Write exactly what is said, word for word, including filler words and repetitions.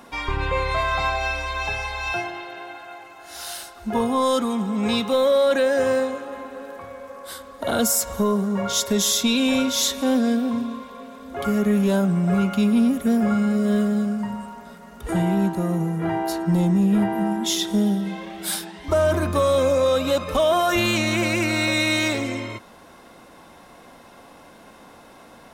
بارون میباره از پشت شیشه، گریم میگیره پیدات نمیشه، برگای پایی